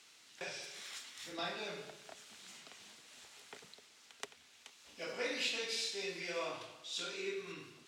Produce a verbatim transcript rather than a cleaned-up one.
Gemeinde, der Predigtext, den wir soeben